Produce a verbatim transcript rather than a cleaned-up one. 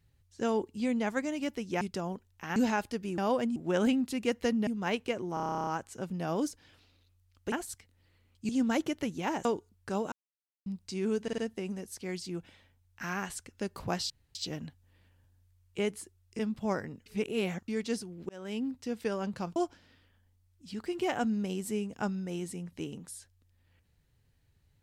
So you're never going to get the yes you don't ask. You have to be no and willing to get the no. You might get lots of no's, but ask. You, you might get the yes. So go out and do the thing that scares you. Ask the question. It's important. If you're just willing to feel uncomfortable, you can get amazing, amazing things.